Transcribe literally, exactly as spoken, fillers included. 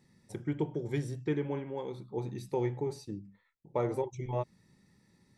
C'est plutôt pour visiter les monuments historiques aussi. Par exemple, tu m'as